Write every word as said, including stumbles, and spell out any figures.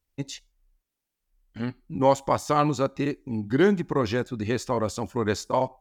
nós passarmos a ter um grande projeto de restauração florestal